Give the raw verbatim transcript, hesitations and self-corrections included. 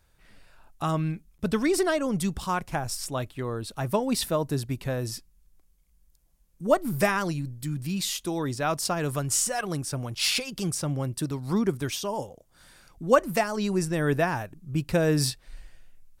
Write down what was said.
Um, but the reason I don't do podcasts like yours, I've always felt, is because what value do these stories, outside of unsettling someone, shaking someone to the root of their soul, what value is there of that? Because